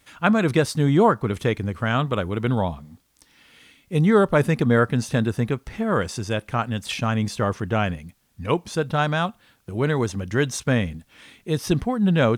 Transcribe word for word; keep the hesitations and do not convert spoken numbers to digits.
I might have guessed New York would have taken the crown, but I would have been wrong. In Europe, I think Americans tend to think of Paris as that continent's shining star for dining. Nope, said Time Out. The winner was Madrid, Spain. It's important to note